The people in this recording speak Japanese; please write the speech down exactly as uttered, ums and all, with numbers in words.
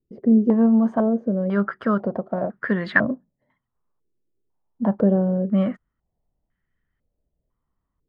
確かに自分もさ、そのよく京都とか来るじゃん。だからね、